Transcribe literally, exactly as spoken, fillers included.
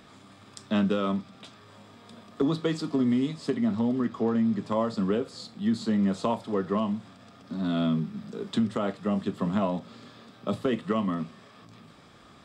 And um, it was basically me sitting at home recording guitars and riffs using a software drum, um, a Toontrack drum kit from hell, a fake drummer.